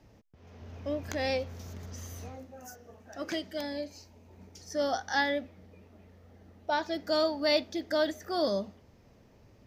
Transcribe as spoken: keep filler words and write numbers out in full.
Okay. Okay, guys. So are about to go wait to go to school.